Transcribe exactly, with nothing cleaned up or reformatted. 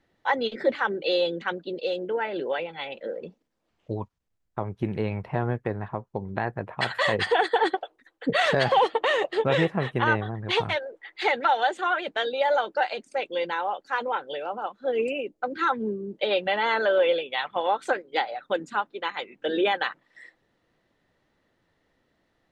อันนี้คือทำเองทำกินเองด้วยหรือว่ายังไงเอ่ย โอ้ทำกินเองแทบไม่เป็นนะครับผมได้แต่ทอดไข่ใช่แล้วพี่ทำกินอ้าวเองบ้างหรือเปล่าเห็นเห็นบอกว่าชอบอิตาเลียนเราก็เอ็กเซกเลยนะว่าคาดหวังเลยว่าแบบเฮ้ยต้องทำเองแน่ๆเลยอะไรเงี้ยเพราะว่าส่วนใหญ่อะคนชอบกินอาหารอิตาเลียนอะ